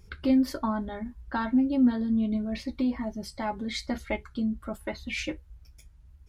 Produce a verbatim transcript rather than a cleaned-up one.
Friedkin's honor, Carnegie Mellon University has established the Friedkin Professorship.